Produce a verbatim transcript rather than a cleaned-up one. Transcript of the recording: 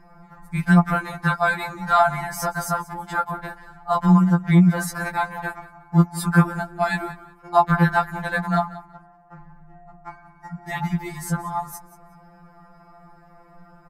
Vida pranita vairindani sakasa puja koda abona pindas karagannata utsukavana ayru අපට දක්නට ලැබුණා දැඩි වෙහෙස මාස